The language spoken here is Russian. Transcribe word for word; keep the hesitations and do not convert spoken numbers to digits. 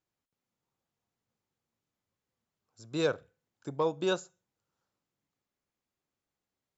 сбер ты балбес